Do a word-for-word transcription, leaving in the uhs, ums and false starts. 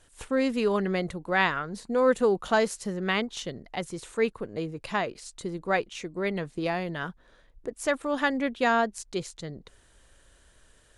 through the ornamental grounds, nor at all close to the mansion, as is frequently the case, to the great chagrin of the owner, but several hundred yards distant.